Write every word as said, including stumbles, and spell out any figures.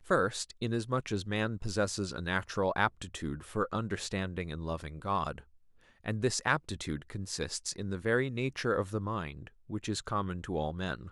First, inasmuch as man possesses a natural aptitude for understanding and loving God, and this aptitude consists in the very nature of the mind, which is common to all men.